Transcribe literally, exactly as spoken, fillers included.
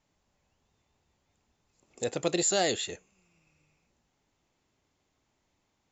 это потрясающе